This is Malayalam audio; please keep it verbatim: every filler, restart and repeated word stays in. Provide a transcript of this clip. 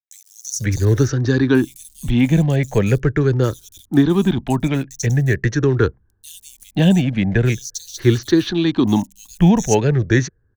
വിനോദസഞ്ചാരികൾ ഭീകരമായി കൊല്ലപ്പെട്ടുവെന്ന നിരവധി റിപ്പോർട്ടുകൾ എന്നെ ഞെട്ടിച്ചതോണ്ട് ഞാൻ ഈ വിന്ററിൽ ഹിൽ സ്റ്റേഷനിലേക്കൊന്നും ടൂർ പോകാൻ ഉദ്ദേശി